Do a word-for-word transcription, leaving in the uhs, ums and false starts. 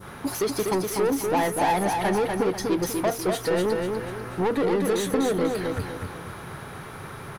Sich die Funktionsweise eines Planetengetriebes vorzustellen, wurde Ilse schwindelig.